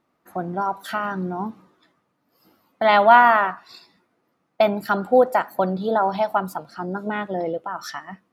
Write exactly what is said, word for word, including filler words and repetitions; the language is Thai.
คนรอบข้างเนาะแปลว่าเป็นคำพูดจากคนที่เราให้ความสำคัญมากๆเลยหรือเปล่าคะ